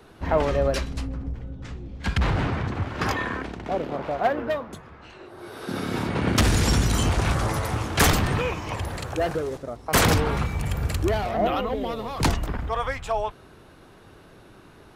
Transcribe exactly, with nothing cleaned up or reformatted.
حول يا ولد. عارف القم يا قوي ترى يا عن ام هذا ها. Got a V-told.